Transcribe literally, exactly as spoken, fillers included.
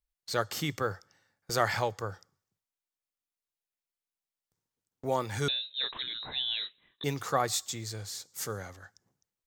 as our keeper, as our helper. One who in Christ Jesus forever.